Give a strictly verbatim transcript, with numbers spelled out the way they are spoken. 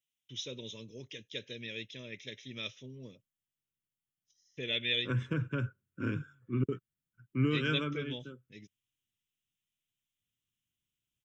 tout ça dans un gros quatre-quatre américain avec la clim à fond. C'est l'Amérique. le le rêve américain. Exactement.